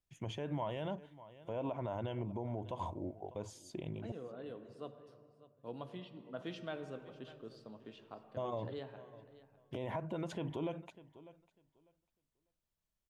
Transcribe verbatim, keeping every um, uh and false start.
في مشاهد معينة، فيلا احنا هنعمل بوم وطخ وبس يعني. ايوه ايوه بالظبط. هو مفيش مفيش مغزى، مفيش قصه، مفيش حبكه، مفيش اه، اي حاجه. يعني حتى الناس كانت بتقول لك